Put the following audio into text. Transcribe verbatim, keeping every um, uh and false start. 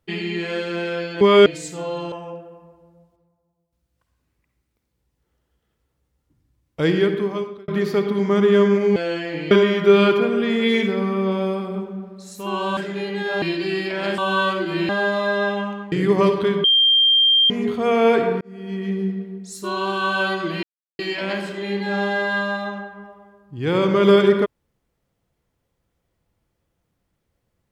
أيتها القديسة مريم وليدة الإله صلينا أيها القديس ميخائيل صلي لأجلنا يا ملائكة